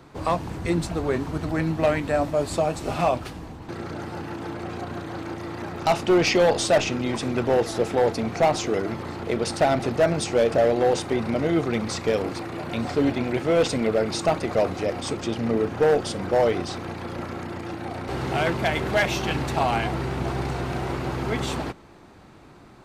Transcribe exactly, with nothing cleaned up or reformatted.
up into the wind with the wind blowing down both sides of the hug. After a short session using the boat as a floating classroom, it was time to demonstrate our low-speed manoeuvring skills, including reversing around static objects such as moored boats and buoys. Okay, question time. Which